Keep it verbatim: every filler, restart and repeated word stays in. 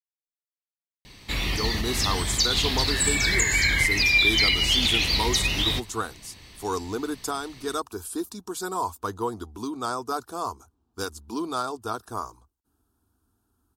Don't miss our special Mother's Day deals. Save big on the season's most beautiful trends. For a limited time, get up to fifty percent off by going to Blue Nile dot com. That's Blue Nile dot com.